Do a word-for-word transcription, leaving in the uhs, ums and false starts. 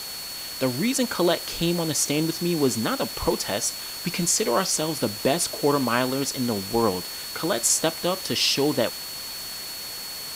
The reason Colette came on the stand with me was not a protest. We consider ourselves the best quarter milers in the world. Colette stepped up to show that